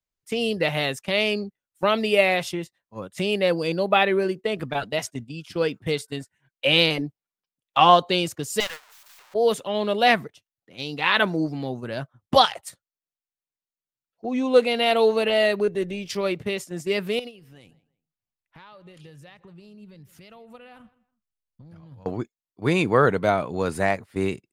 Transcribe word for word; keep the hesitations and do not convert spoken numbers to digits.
team that has came from the ashes, or a team that ain't nobody really think about, that's the Detroit Pistons. And all things considered, Bulls own the leverage. They ain't got to move them over there. But who you looking at over there with the Detroit Pistons, if anything? How did, does Zach LaVine even fit over there? Well, we, we ain't worried about what Zach fit.